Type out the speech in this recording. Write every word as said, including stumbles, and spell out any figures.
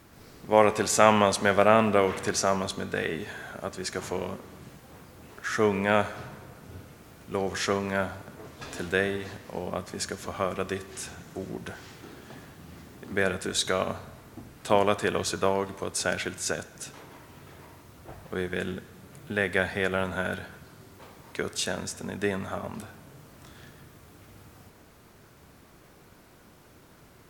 vara tillsammans med varandra och tillsammans med dig. Att vi ska få sjunga, lovsjunga till dig och att vi ska få höra ditt ord. Jag ber att du ska tala till oss idag på ett särskilt sätt. Och vi vill lägga hela den här gudstjänsten i din hand.